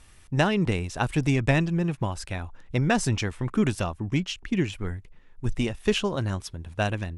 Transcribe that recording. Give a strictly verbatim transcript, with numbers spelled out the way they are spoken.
Nine days after the abandonment of Moscow, a messenger from Kutuzov reached Petersburg with the official announcement of that event.